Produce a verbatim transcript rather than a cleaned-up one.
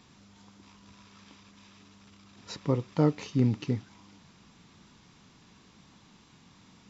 спартак химки